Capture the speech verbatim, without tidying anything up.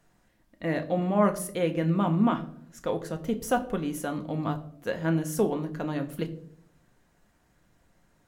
Och Marks egen mamma ska också ha tipsat polisen om att hennes son kan ha gömt flick.